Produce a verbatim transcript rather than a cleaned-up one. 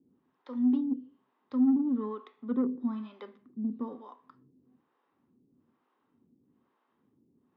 Tongbi, Tongbi Road, Bedok Point, and the Depot Walk.